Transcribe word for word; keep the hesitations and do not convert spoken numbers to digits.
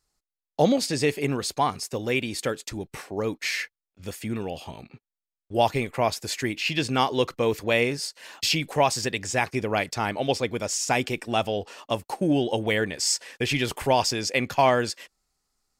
Almost as if in response, the lady starts to approach the funeral home. Walking across the street, she does not look both ways. She crosses at exactly the right time, almost like with a psychic level of cool awareness that she just crosses, and cars